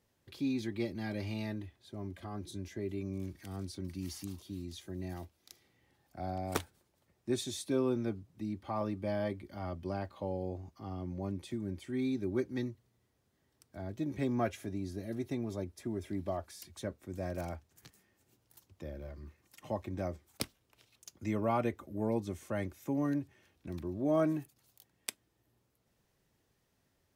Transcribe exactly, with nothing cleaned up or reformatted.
keys are getting out of hand, so I'm concentrating on some D C keys for now. Uh, this is still in the, the poly bag, uh, Black Hole um, one, two, and three, the Whitman. Uh, didn't pay much for these. Everything was like two or three bucks, except for that uh, that um, Hawk and Dove. The Erotic Worlds of Frank Thorne, number one.